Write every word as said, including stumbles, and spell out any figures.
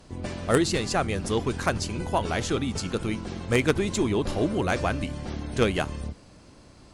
而线下面则会看情况来设立几个堆，每个堆就由头目来管理。这样，